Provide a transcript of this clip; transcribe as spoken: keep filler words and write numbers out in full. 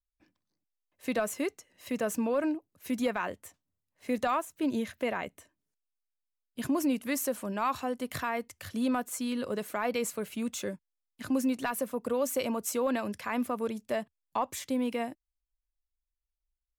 Für das Heute, für das Morgen, für die Welt. Für das bin ich bereit. Ich muss nicht wissen von Nachhaltigkeit, Klimaziel oder Fridays for Future. Ich muss nicht lesen von grossen Emotionen und Geheimfavoriten, Abstimmungen.